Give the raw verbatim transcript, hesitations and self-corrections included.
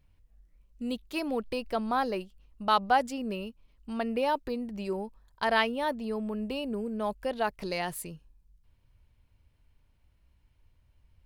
ਨਿੱਕੇ ਮੋਟੇ ਕੰਮਾਂ ਲਈ ਬਾਬਾ ਜੀ ਨੇ ਮੰਡੀਆਂ ਪਿੰਡ ਦਿਓ ਅਰਾਈਆਂ ਦਿਓ ਮੁੰਡੇ ਨੂੰ ਨੌਕਰ ਰੱਖ ਲਿਆ ਸੀ.